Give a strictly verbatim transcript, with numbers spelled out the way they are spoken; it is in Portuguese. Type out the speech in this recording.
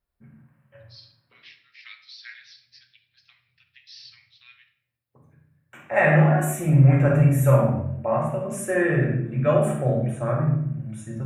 É, não é assim muita atenção. Basta você ligar os pontos, sabe? Não precisa